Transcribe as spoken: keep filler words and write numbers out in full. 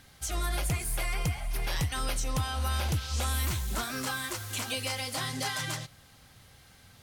You wanna taste it? I know what you want, want, want, want, want. Can you get it done, done?